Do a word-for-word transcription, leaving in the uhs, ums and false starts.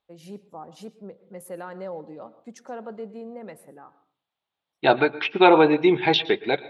Jeep var. Jeep mesela ne oluyor? Küçük araba dediğin ne mesela? Ya, böyle küçük araba dediğim hatchback'ler.